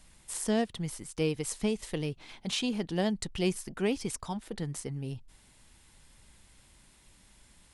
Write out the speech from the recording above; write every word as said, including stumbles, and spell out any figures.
served Missus Davis faithfully, and she had learned to place the greatest confidence in me.